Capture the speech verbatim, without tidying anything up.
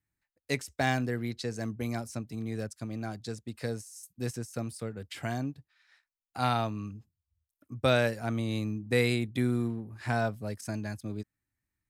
expand their reaches and bring out something new that's coming out just because this is some sort of trend. Um, but I mean, they do have like Sundance movies.